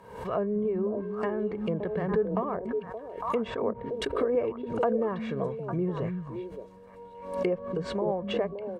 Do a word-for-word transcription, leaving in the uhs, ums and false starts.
A new and independent art. In short, to create a national music. If the small Czech